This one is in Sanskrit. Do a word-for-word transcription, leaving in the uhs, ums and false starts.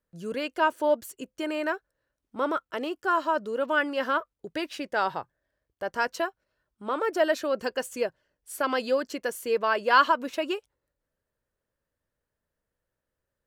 युरेका फोर्ब्स् इत्यनेन मम अनेकाः दूरवाण्यः उपेक्षिताः, तथा च मम जलशोधकस्य समयोचितसेवायाः विषये।